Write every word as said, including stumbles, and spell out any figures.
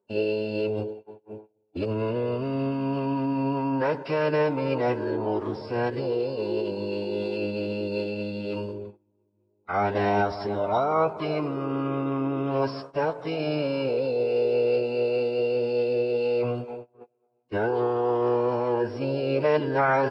إنك لمن المرسلين على صراط مستقيم تنزيل العزيز